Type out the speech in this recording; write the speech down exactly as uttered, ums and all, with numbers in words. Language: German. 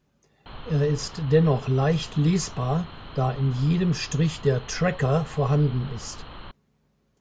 Er ist dennoch leicht lesbar, da in jedem Strich der Tracker vorhanden ist.